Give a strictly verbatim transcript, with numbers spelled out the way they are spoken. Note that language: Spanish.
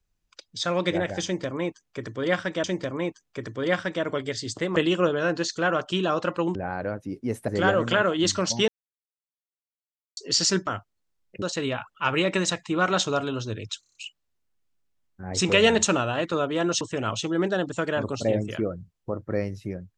Es algo que tiene Ya, acceso a Internet, que te podría hackear su Internet, que te podría hackear cualquier sistema. Peligro, de verdad. Entonces, claro, aquí la otra pregunta, claro, así. Y esta sería la claro, claro, y es innovación. consciente, ese es el pan. Sería, ¿habría que desactivarlas o darle los derechos? Ay, Sin que pues hayan madre. hecho nada, ¿eh? Todavía no se ha solucionado. Simplemente han empezado a crear Por conciencia. prevención, por prevención.